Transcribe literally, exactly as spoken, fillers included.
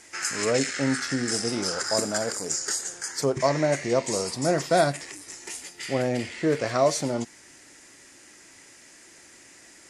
right into the video automatically. So it automatically uploads. As a matter of fact, when I'm here at the house and I'm